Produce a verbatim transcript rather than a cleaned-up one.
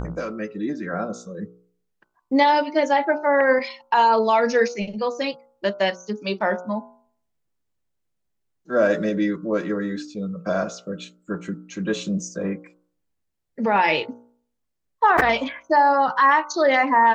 I think that would make it easier, honestly. No, because I prefer a larger single sink, but that's just me personal. Right, maybe what you were used to in the past for for tr- tradition's sake. Right. All right. So actually, I have